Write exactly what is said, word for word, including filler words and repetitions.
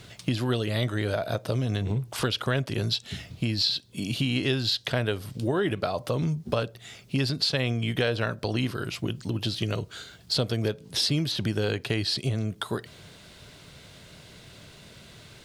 he's really angry at them. And in mm-hmm. First Corinthians, he's he is kind of worried about them, but he isn't saying you guys aren't believers, which is, you know, something that seems to be the case in